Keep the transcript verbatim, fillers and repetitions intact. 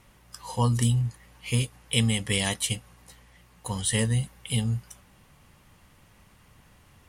Holding GmbH con sede en